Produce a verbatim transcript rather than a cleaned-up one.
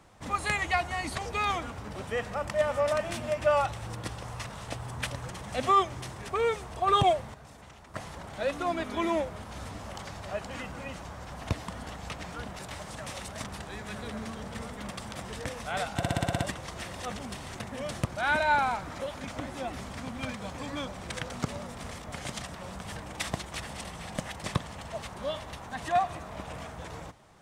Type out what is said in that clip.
Posez les gardiens, ils sont deux. Vous devez frapper avant la ligne les gars. Et boum, boum, trop long. Allez non mais trop long. Allez plus vite, plus vite. Voilà. Voilà. Faux bleu les gars, faux bleu. Bon, d'accord.